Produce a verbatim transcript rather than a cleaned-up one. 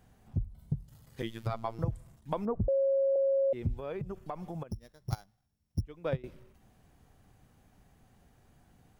thì chúng ta bấm nút bấm nút tìm với nút bấm của mình nha các bạn. Chuẩn bị.